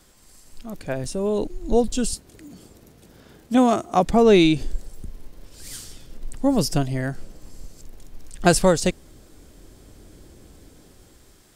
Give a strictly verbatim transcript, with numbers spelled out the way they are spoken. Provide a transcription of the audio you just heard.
Okay, so we'll, we'll just... You know what, I'll probably... We're almost done here. As far as taking...